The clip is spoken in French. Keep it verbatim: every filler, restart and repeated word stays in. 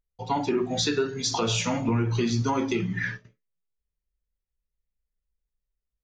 importante est le conseil d'administration, dont le président est élu.